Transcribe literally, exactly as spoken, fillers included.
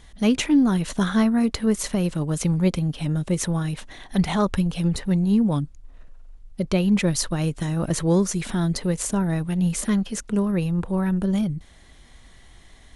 Later in life, the high road to his favour was in ridding him of his wife and helping him to a new one. A dangerous way, though, as Wolsey found to his sorrow when he sank his glory in poor Anne Boleyn.